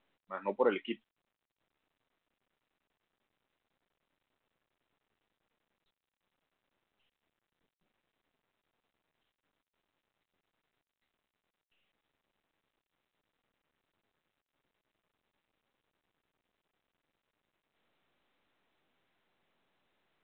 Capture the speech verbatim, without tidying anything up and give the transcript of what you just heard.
más no por el equipo.